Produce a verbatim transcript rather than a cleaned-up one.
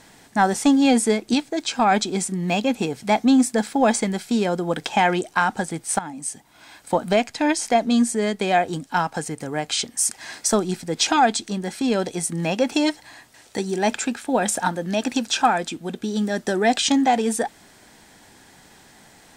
Now the thing is, if the charge is negative, that means the force in the field would carry opposite signs. For vectors, that means they are in opposite directions. So if the charge in the field is negative, the electric force on the negative charge would be in the direction that is